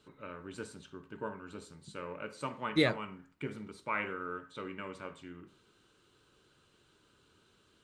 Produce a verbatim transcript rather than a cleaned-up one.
uh, resistance group, the Gorman resistance. So at some point, yeah. someone gives him the spider, so he knows how to